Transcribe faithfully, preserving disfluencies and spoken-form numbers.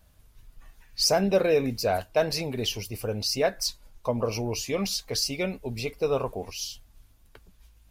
S'han de realitzar tants ingressos diferenciats com resolucions que siguen objecte de recurs.